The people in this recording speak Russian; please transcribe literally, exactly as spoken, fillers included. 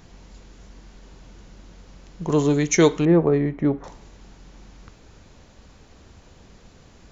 грузовичок лева ютуб